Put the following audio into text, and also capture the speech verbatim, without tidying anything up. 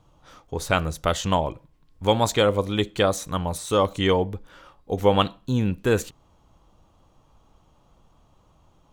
hos hennes personal. Vad man ska göra för att lyckas när man söker jobb och vad man inte ska